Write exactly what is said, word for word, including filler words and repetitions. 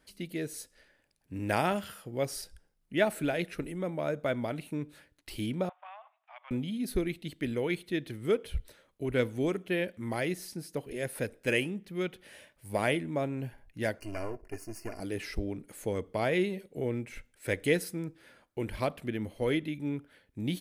Wichtiges nach, was ja vielleicht schon immer mal bei manchen Thema war, aber nie so richtig beleuchtet wird oder wurde, meistens doch eher verdrängt wird, weil man ja glaubt, das ist ja alles schon vorbei und vergessen und hat mit dem heutigen nicht